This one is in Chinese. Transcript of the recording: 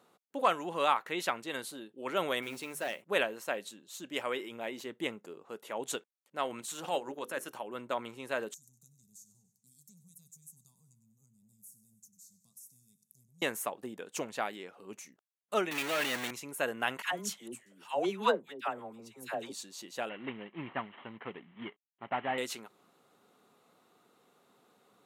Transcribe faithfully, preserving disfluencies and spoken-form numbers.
不管如何啊，可以想见的是，我认为明星赛未来的赛制势必还会迎来一些变革和调整。那我们之后如果再次讨论到明星赛的制度更迭的时候，也一定会再追溯到二零零二年那一次让主席 Bob Stelig 面扫地的仲夏夜和局。二零零二年明星赛的难堪结局，毫无疑问为大联盟明星赛历史写下了令人印象深刻的一页。那大家也请